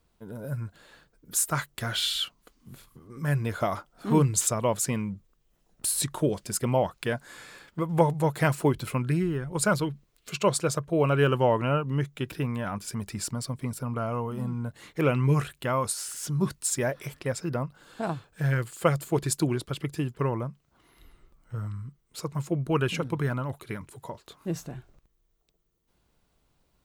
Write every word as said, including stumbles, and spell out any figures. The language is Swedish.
En stackars människa mm. hunsad av sin psykotiska make. Vad, vad kan jag få utifrån det? Och sen så förstås läsa på när det gäller Wagner, mycket kring antisemitismen som finns i de där och in, hela den mörka och smutsiga, äckliga sidan. Ja. Eh, för att få ett historiskt perspektiv på rollen. Um, så att man får både kött på benen och rent vokalt. Just det.